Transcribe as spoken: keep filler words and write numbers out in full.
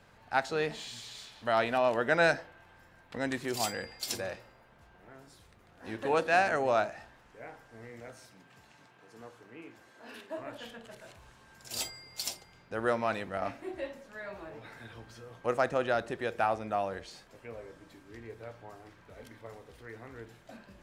Actually, bro, you know what? We're gonna we're gonna do two hundred today. You cool with that or what? Yeah, I mean that's that's enough for me. Much. Yeah. They're real money, bro. It's real money. I hope so. What if I told you I'd tip you a thousand dollars? I feel like I'd be too greedy at that point. I'd be fine with the three hundred.